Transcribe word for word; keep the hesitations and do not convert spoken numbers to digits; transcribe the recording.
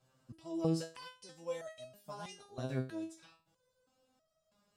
Polo's activewear and fine leather goods